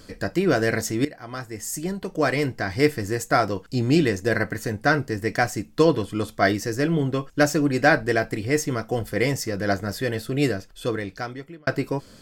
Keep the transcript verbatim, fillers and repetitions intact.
expectativa de recibir a más de ciento cuarenta jefes de Estado y miles de representantes de casi todos los países del mundo, la seguridad de la trigésima Conferencia de las Naciones Unidas sobre el Cambio Climático